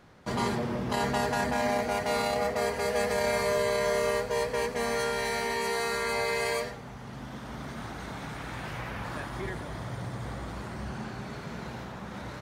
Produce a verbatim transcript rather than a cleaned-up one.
Peterbilt.